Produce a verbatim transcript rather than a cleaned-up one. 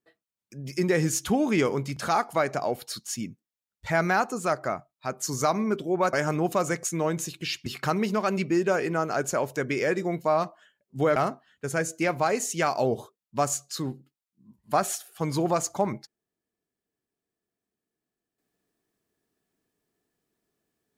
in der Historie und die Tragweite aufzuziehen. Per Mertesacker hat zusammen mit Robert bei Hannover sechsundneunzig gespielt. Ich kann mich noch an die Bilder erinnern, als er auf der Beerdigung war, wo er war. Das heißt, der weiß ja auch, was zu, was von sowas kommt.